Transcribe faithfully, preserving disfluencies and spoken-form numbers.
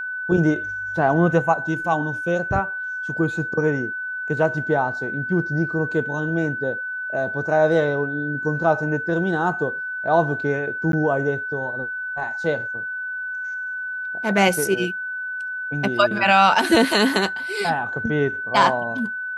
Quindi, cioè, uno ti fa, ti fa un'offerta su quel settore lì, che già ti piace, in più ti dicono che probabilmente eh, potrai avere un contratto indeterminato, è ovvio che tu hai detto, eh, certo. Eh beh, Eh, sì. E poi Quindi, però... eh, ho capito, però...